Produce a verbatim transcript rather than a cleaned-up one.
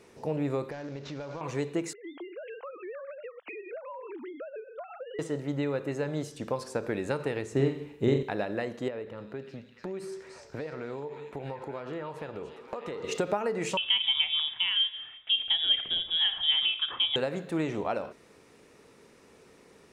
conduit vocal, mais tu vas voir, je vais t'expliquer cette vidéo à tes amis si tu penses que ça peut les intéresser et à la liker avec un petit pouce vers le haut pour m'encourager à en faire d'autres. Ok, je te parlais du chant de la vie de tous les jours. Alors,